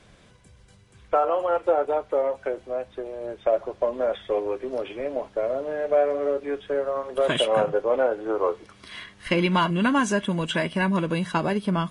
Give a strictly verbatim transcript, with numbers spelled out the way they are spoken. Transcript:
سلام عرض ادب دارم خدمت سرکار خانم نصرآبادی مجری محترم برنامه رادیو تهران و شنوندگان عزیز رادیو. خیلی ممنونم ازتون، متشکرم. حالا با این خبری که من